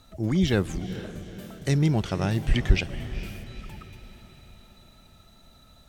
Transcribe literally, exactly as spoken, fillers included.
Oui, j'avoue, aimer mon travail plus que jamais.